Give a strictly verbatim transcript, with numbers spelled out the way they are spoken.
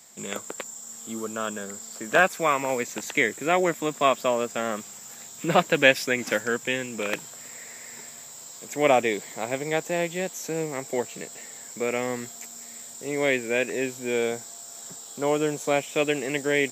you know, you would not know. See, that's why I'm always so scared, because I wear flip-flops all the time. Not the best thing to herp in, but it's what I do. I haven't got tagged yet, so I'm fortunate. But, um, anyways, that is the northern slash southern intergrade